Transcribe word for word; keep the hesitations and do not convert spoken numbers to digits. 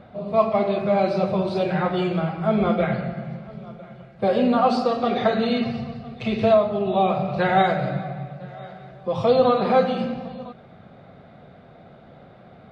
فقد فاز فوزا عظيما. أما بعد، فإن أصدق الحديث كتاب الله تعالى، وخير الهدي